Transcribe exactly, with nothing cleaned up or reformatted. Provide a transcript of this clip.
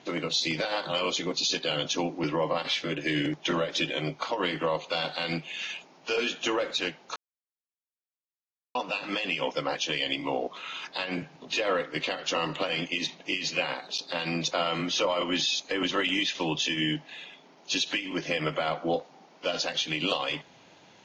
So we got to see that, and I also got to sit down and talk with Rob Ashford, who directed and choreographed that, and those director aren't that many of them actually anymore, and Derek, the character I'm playing, is is that, and um, so I was it was very useful to to speak with him about what that's actually like.